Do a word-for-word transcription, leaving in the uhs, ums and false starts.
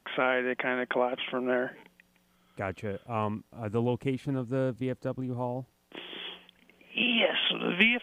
side, it kind of collapsed from there. Gotcha. Um, uh, the location of the V F W hall? Yes, so the V F